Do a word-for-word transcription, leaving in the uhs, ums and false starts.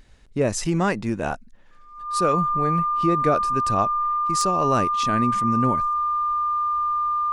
Yes, he might do that. So, when he had got to the top, he saw a light shining from the north.